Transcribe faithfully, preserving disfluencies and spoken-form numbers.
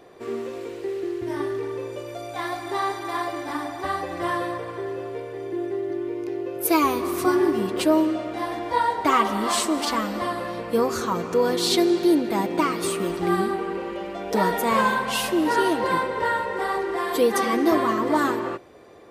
在风雨中，大梨树上有好多生病的大雪梨，躲在树叶里。嘴馋的娃娃